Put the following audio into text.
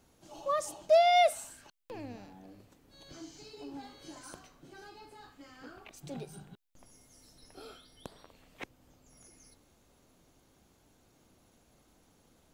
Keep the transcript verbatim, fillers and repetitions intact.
What's this? Hmm. Let's do this.